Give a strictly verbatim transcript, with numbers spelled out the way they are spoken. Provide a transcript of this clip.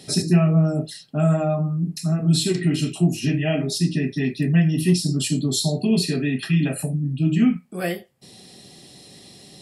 C'était un, un, un monsieur que je trouve génial aussi, qui est, qui est, qui est magnifique, c'est monsieur Dos Santos, qui avait écrit La formule de Dieu. Ouais.